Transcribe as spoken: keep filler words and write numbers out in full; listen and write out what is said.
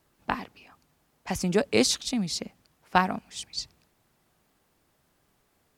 بر بیا. پس اینجا عشق چی میشه؟ فراموش میشه.